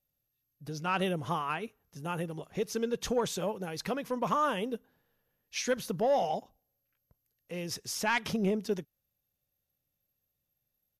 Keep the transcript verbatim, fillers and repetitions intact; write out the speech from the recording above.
Does not hit him high. Does not hit him low. Hits him in the torso. Now he's coming from behind. Strips the ball. Is sacking him to the